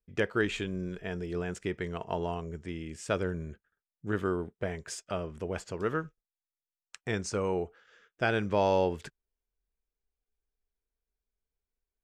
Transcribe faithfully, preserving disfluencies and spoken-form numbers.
decoration and the landscaping along the southern river banks of the West Hill River. And so that involved